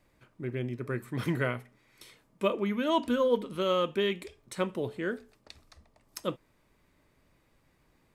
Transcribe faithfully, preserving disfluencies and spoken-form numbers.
Maybe I need a break from Minecraft. But we will build the big temple here.